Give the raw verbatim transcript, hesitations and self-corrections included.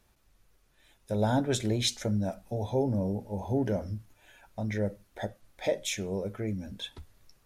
The land was leased from the Ohono O'odham under a perpetual agreement.